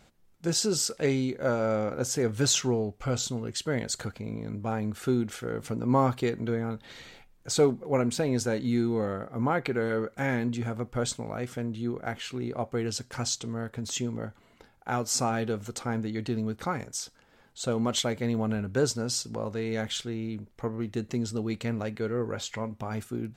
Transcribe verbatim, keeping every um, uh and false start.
This is a, uh, let's say, a visceral personal experience, cooking and buying food for, from the market and doing on. So what I'm saying is that you are a marketer and you have a personal life and you actually operate as a customer, consumer outside of the time that you're dealing with clients. So much like anyone in a business, well, they actually probably did things in the weekend, like go to a restaurant, buy food,